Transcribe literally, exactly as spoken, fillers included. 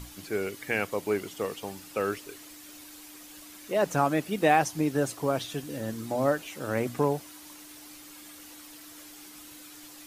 to camp. I believe it starts on Thursday. Yeah, Tommy, if you'd asked me this question in March or April,